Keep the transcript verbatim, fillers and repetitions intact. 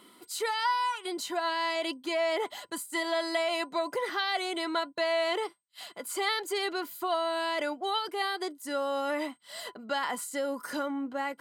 Tried and tried again, but still I lay broken hearted in my bed. Attempted before I don't walk out the door, but I still come back